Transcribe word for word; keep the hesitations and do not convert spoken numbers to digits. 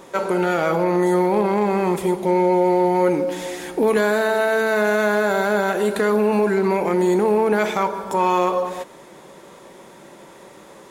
رزقناهم ينفقون أولئك هم المؤمنون حقا